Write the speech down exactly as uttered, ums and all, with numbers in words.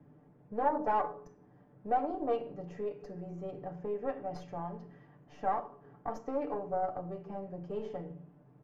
No doubt, many make the trip to visit a favourite restaurant, shop, or stay over a weekend vacation.